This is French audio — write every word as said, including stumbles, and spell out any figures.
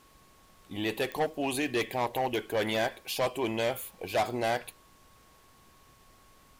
Il était composé des cantons de Cognac, Châteauneuf, Jarnac,